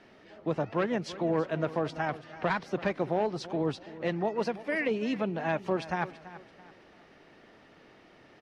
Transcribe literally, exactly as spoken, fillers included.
with a brilliant score in the first half, perhaps the pick of all the scores in what was a fairly even uh, first half.